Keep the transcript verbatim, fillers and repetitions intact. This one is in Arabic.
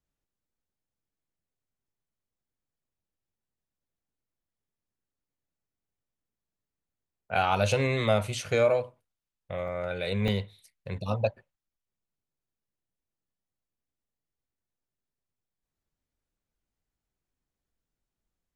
آه، علشان ما فيش خيارات. آه، لان انت عندك.